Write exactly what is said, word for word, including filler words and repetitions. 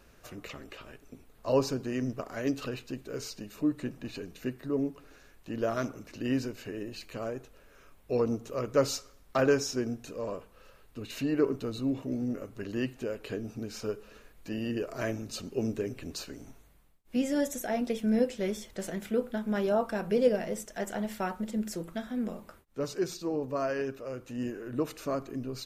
Krankheiten. Außerdem beeinträchtigt es die frühkindliche Entwicklung, die Lern- und Lesefähigkeit. Und äh, das alles sind äh, durch viele Untersuchungen äh, belegte Erkenntnisse, die einen zum Umdenken zwingen. Wieso ist es eigentlich möglich, dass ein Flug nach Mallorca billiger ist als eine Fahrt mit dem Zug nach Hamburg? Das ist so, weil äh, die Luftfahrtindustrie